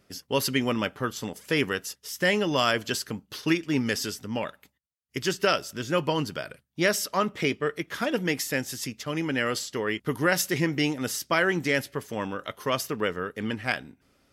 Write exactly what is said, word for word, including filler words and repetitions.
while also being one of my personal favorites, Staying Alive just completely misses the mark. It just does. There's no bones about it. Yes, on paper, it kind of makes sense to see Tony Manero's story progress to him being an aspiring dance performer across the river in Manhattan.